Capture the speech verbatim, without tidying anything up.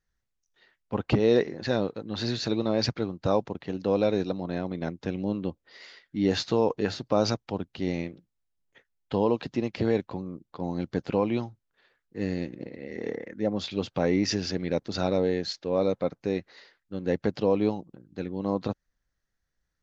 ¿Por qué? O sea, no sé si usted alguna vez se ha preguntado por qué el dólar es la moneda dominante del mundo. Y esto, esto pasa porque todo lo que tiene que ver con, con el petróleo, eh, digamos, los países, Emiratos Árabes, toda la parte donde hay petróleo, de alguna u otra